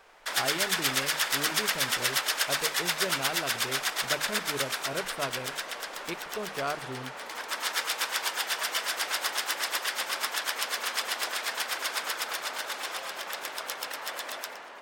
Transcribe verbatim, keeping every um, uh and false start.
I am D ਨੇ ਪੂਰਬੀ central ਅਤੇ ਇਸ ਦੇ ਨਾਲ ਲੱਗਦੇ ਦੱਖਣ ਪੂਰਬ ਅਰਬ ਸਾਗਰ ਇੱਕ ਤੋਂ ਚਾਰ ਜੂਨ